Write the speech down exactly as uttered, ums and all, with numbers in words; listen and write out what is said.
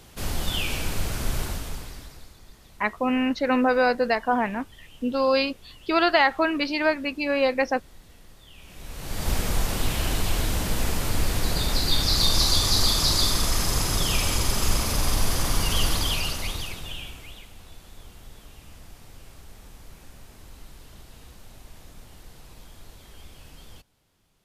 এখন সেরকম ভাবে হয়তো দেখা হয় না, কিন্তু ওই কি বলতো, এখন বেশিরভাগ দেখি ওই একটা